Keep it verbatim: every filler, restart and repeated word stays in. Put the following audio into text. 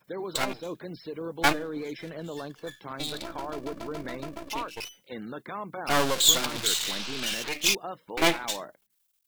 There was also considerable variation in the length of time the car would remain parked in the compound, from under twenty minutes to a full hour.